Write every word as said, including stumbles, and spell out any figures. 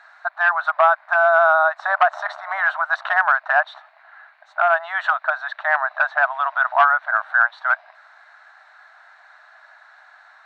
That there was about, uh, I'd say about sixty meters with this camera attached. It's not unusual because this camera does have a little bit of R F interference to it.